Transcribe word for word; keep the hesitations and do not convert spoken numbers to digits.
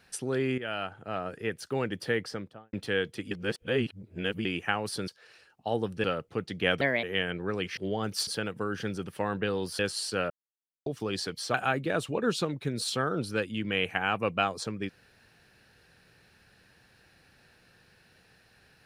Obviously, uh, uh, it's going to take some time to to get this day the House and all of this uh, put together and really once Senate versions of the farm bills this uh, hopefully subside. I guess what are some concerns that you may have about some of these